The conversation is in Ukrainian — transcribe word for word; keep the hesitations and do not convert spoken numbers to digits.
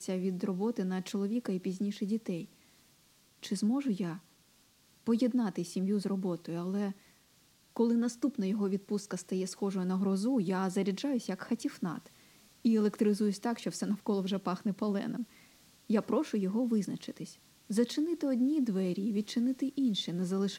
від роботи на чоловіка і пізніше дітей. Чи зможу я поєднати сім'ю з роботою? Але коли наступна його відпустка стає схожою на грозу, я заряджаюсь як хатіфнат і електризуюсь так, що все навколо вже пахне поленом. Я прошу його визначитись, зачинити одні двері і відчинити інші, не залишати